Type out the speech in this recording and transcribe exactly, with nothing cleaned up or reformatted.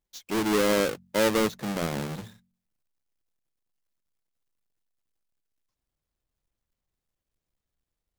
Stadia, all those combined.